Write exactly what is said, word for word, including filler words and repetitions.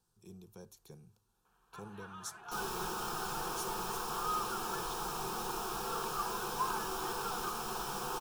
in the Vatican condemns